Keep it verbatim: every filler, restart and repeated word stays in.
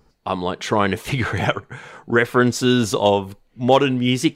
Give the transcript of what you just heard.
I'm like trying to figure out references of modern music